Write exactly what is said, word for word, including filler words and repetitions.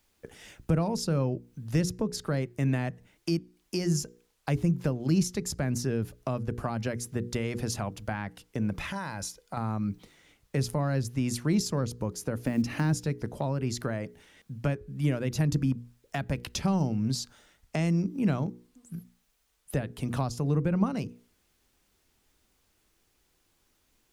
But also, this book's great in that it is, I think, the least expensive of the projects that Dave has helped back in the past. Um, as far as these resource books, they're fantastic. The quality's great. But, you know, they tend to be epic tomes, and, you know, that can cost a little bit of money.